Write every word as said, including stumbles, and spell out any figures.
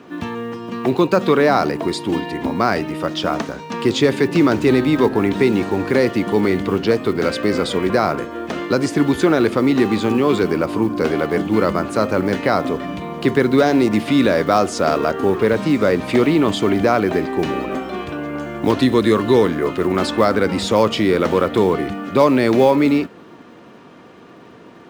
Un contatto reale, quest'ultimo, mai di facciata, che C F T mantiene vivo con impegni concreti come il progetto della spesa solidale, la distribuzione alle famiglie bisognose della frutta e della verdura avanzata al mercato, che per due anni di fila è valsa alla cooperativa Il Fiorino Solidale del Comune. Motivo di orgoglio per una squadra di soci e lavoratori, donne e uomini